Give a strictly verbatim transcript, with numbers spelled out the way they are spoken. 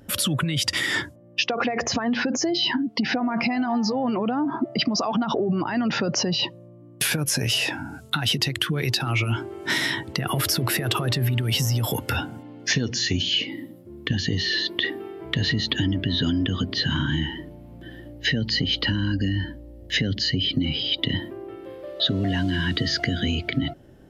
Aufzug nicht. Stockwerk zweiundvierzig? Die Firma Kellner und Sohn, oder? Ich muss auch nach oben, einundvierzig. vierzig. Architekturetage. Der Aufzug fährt heute wie durch Sirup. vierzig. Das ist, das ist eine besondere Zahl. vierzig Tage, vierzig Nächte. So lange hat es geregnet.